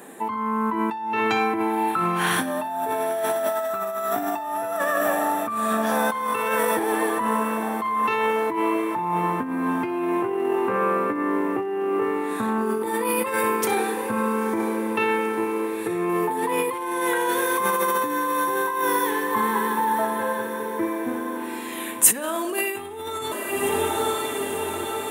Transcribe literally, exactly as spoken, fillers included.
Tell me